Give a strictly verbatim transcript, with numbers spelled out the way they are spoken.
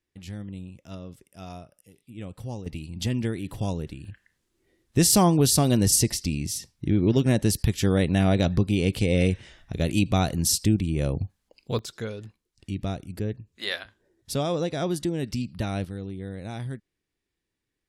in Germany of uh, you know equality, gender equality. This song was sung in the sixties. We're looking at this picture right now. I got Boogie, a k a. I got Ebot in studio. What's good? Ebot, you good? Yeah. So I like I was doing a deep dive earlier, and I heard